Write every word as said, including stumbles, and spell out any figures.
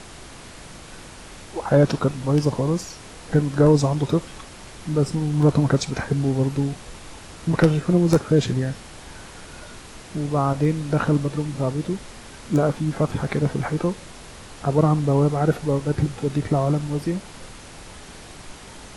وحياته كانت بايظة خالص. كان متجوز عنده طفل بس مراته ما كانتش بتحبه برضه، ما كانش فيه نموذج فاشل يعني. وبعدين دخل البدروم بتاع بيته لقى فيه فتحة كده في الحيطة عبارة عن بوابة، عارف البوابات اللي بتوديك لعالم موازية؟